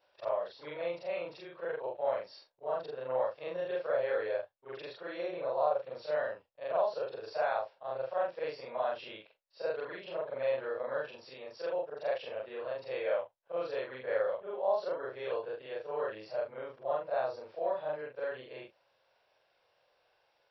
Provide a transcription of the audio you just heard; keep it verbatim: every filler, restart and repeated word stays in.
Towers. We maintain two critical points, one to the north in the Difra area, which is creating a lot of concern, and also to the south, on the front facing Monchique, said the Regional Commander of Emergency and Civil Protection of the Alentejo, Jose Ribeiro, who also revealed that the authorities have moved one thousand four hundred thirty-eight